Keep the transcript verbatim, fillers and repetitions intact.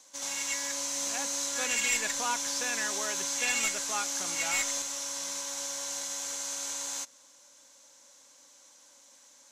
That's going to be the clock center where the stem of the clock comes out.